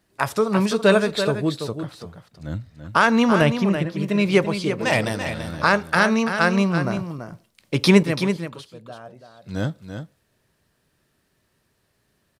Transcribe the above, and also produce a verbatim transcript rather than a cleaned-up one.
Αυτό νομίζω το έλεγα και στο Woodstock αυτό. Αν ήμουν εκείνη την εποχή, γιατί είναι η ίδια εποχή. Ναι, ναι, ναι. Αν ήμουν εκείνη την εποχή,